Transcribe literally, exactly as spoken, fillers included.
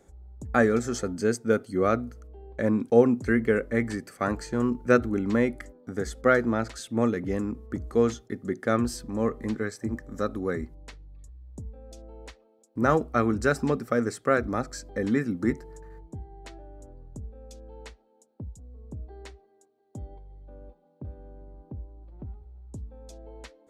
I also suggest that you add an on-trigger exit function that will make the sprite mask small again, because it becomes more interesting that way. Now I will just modify the sprite masks a little bit